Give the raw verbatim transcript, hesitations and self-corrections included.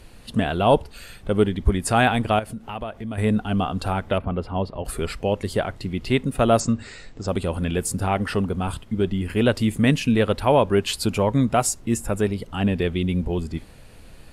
nicht mehr erlaubt. Da würde die Polizei eingreifen, aber immerhin einmal am Tag darf man das Haus auch für sportliche Aktivitäten verlassen. Das habe ich auch in den letzten Tagen schon gemacht, über die relativ menschenleere Tower Bridge zu joggen. Das ist tatsächlich eine der wenigen positiven